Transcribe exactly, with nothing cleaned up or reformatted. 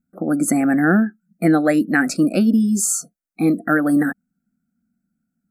Examiner in the late nineteen eighties and early nineties.